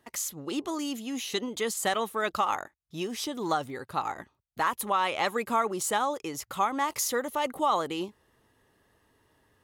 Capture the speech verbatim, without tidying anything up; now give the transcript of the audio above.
We believe you shouldn't just settle for a car. You should love your car. That's why every car we sell is CarMax certified quality